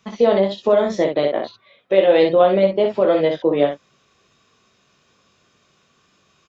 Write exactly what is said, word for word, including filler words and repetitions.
operaciones fueron secretas, pero eventualmente fueron descubiertas.